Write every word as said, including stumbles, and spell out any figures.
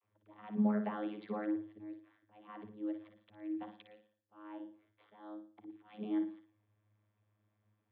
to add more value to our listeners by having you assist our investors buy, sell, and finance